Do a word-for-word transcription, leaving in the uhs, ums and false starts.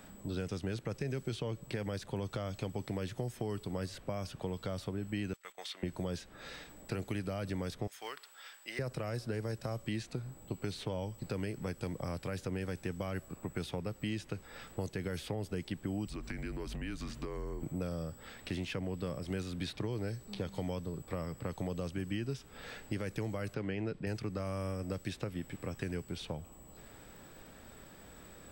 duzentas mesas para atender o pessoal que quer mais colocar, quer um pouquinho mais de conforto, mais espaço, colocar a sua bebida para consumir com mais tranquilidade, mais conforto. E atrás daí vai estar a pista do pessoal, que também vai tam, atrás também vai ter bar para o pessoal da pista, vão ter garçons da equipe Woods atendendo as mesas da, da, que a gente chamou das mesas bistrô, né, que acomodam para acomodar as bebidas, e vai ter um bar também dentro da, da pista V I P para atender o pessoal.